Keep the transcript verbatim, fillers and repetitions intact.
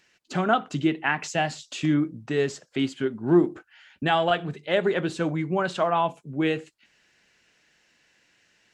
ToneUp to get access to this Facebook group. Now, like with every episode, we want to start off with